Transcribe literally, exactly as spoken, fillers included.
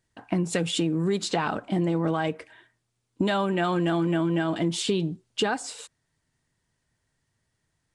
And so she reached out and they were like, no, no, no, no, no. And she just